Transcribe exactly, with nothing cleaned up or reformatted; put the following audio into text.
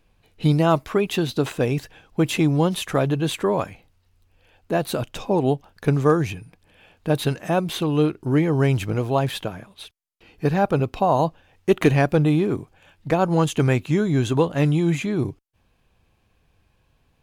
He now preaches the faith which he once tried to destroy. That's a total conversion. That's an absolute rearrangement of lifestyles. It happened to Paul. It could happen to you. God wants to make you usable and use you.